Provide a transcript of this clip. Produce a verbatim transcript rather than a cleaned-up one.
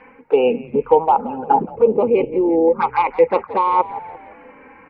เป็นมีความหวังนะคะเพิ่นก็เฮ็ดอยู่หากอาจจะศึกษา